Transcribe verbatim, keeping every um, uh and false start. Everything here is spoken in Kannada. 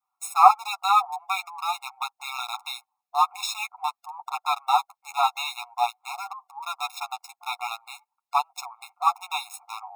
ಸಾವಿರದ ಒಂಬೈನೂರ ಎಂಬತ್ತೇಳರಲ್ಲಿ ಅಭಿಷೇಕ್ ಮತ್ತು ಖತರ್ನಾಕ್ ಇರಾದೆ ಎಂಬ ಎರಡು ದೂರದರ್ಶನ ಚಿತ್ರಗಳಲ್ಲಿ ಪಂಚೋಲಿ ಅಭಿನಯಿಸಿದರು.